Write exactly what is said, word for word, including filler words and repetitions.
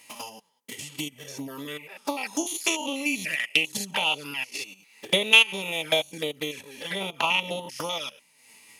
It's deeper than my man. Like, who still believes that in two thousand nineteen? They're not going to invest in their business. They're going to buy more drugs.